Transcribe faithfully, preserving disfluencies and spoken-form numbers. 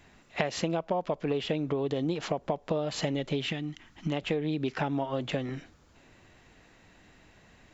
As Singapore population grows, the need for proper sanitation naturally becomes more urgent.